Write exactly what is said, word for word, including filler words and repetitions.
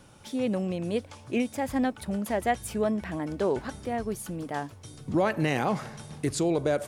피해 농민 및 일 차 산업 종사자 지원 방안도 확대하고 있습니다. Right now, it's all about